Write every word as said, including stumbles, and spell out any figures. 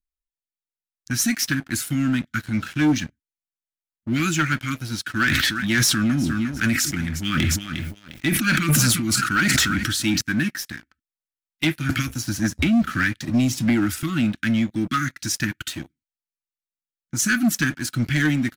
The sixth step is forming a conclusion. Was your hypothesis correct, yes or no, and explain why. If the hypothesis was correct, you proceed to the next step. If the hypothesis is incorrect, it needs to be refined and you go back to step two. The seventh step is comparing the